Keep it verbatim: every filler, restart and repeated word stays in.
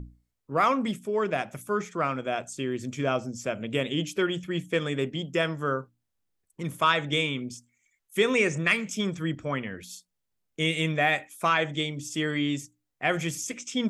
round before that, the first round of that series in two thousand seven, again, age thirty-three Finley, they beat Denver in five games. Finley has nineteen three-pointers in, in that five-game series, averages sixteen